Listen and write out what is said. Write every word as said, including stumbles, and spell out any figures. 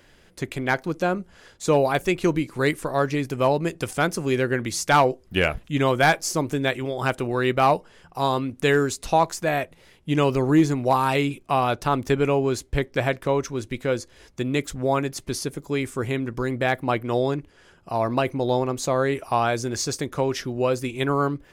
to connect with them. So I think he'll be great for R J's development. Defensively, they're going to be stout. Yeah. You know, that's something that you won't have to worry about. Um, there's talks that, you know, the reason why uh, Tom Thibodeau was picked the head coach was because the Knicks wanted specifically for him to bring back Mike Nolan, uh, or Mike Malone, I'm sorry, uh, as an assistant coach who was the interim